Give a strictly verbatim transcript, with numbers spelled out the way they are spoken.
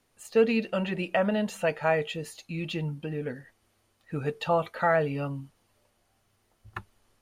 Studied under the eminent psychiatrist Eugen Bleuler, who had taught Carl Jung.